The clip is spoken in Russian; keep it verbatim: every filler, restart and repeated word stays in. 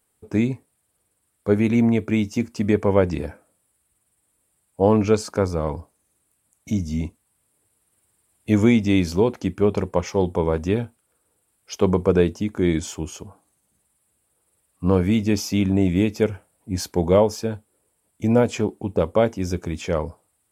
ты повели мне прийти к тебе по воде». Он же сказал: «Иди». И, выйдя из лодки, Петр пошел по воде, чтобы подойти к Иисусу. Но, видя сильный ветер, испугался и начал утопать и закричал: